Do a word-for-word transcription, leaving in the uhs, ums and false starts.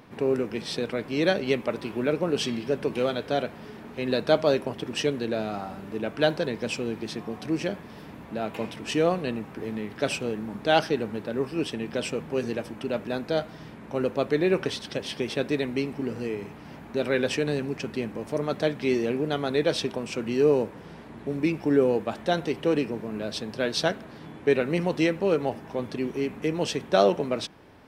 todo lo que se requiera y en particular con los sindicatos que van a estar en la etapa de construcción de la, de la planta en el caso de que se construya, la construcción, en el, en el caso del montaje, los metalúrgicos y en el caso después de la futura planta con los papeleros que, que ya tienen vínculos de, de relaciones de mucho tiempo, de forma tal que de alguna manera se consolidó un vínculo bastante histórico con la central S A C, pero al mismo tiempo hemos, hemos estado conversando